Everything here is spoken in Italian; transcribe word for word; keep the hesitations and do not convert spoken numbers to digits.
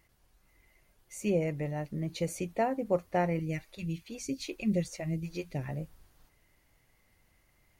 Si ebbe la necessità di portare gli archivi fisici in versione digitale.